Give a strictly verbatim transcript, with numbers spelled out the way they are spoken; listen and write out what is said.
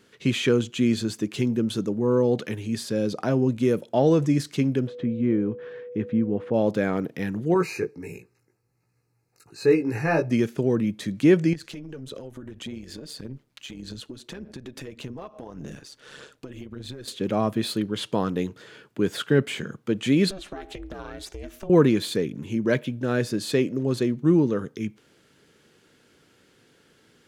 He shows Jesus the kingdoms of the world, and he says, I will give all of these kingdoms to you if you will fall down and worship me. Satan had the authority to give these kingdoms over to Jesus, and Jesus was tempted to take him up on this, but he resisted, obviously responding with Scripture. But Jesus recognized the authority of Satan. He recognized that Satan was a ruler, a